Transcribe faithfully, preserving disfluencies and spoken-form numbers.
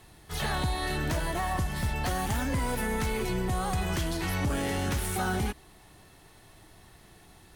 Trying, but I, but I never really know just where to find.